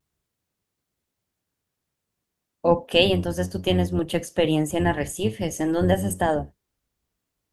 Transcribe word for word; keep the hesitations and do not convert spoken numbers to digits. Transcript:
Ok, entonces tú tienes mucha experiencia en arrecifes. ¿En dónde has estado?